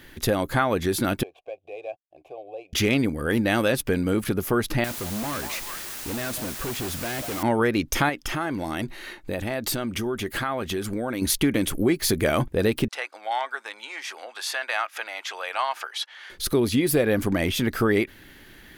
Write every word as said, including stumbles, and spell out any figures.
We tell colleges not to expect data until late January. Now that's been moved to the first half of March. The announcement pushes back an already tight timeline that had some Georgia colleges warning students weeks ago that it could take longer than usual to send out financial aid offers. Schools use that information to create